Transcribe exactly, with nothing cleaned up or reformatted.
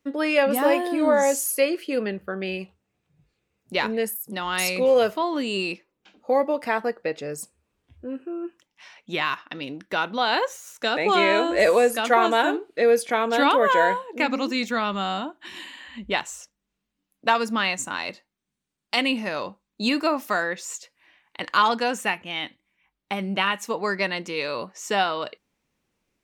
Simply, I was yes. like, you are a safe human for me. Yeah. In this no, I school of fully horrible Catholic bitches. Mm-hmm. Yeah. I mean, God bless. God Thank bless. you. It was God trauma. It was trauma, trauma and torture. Capital mm-hmm. T trauma. Yes. That was my aside. Anywho, you go first and I'll go second. And that's what we're going to do. So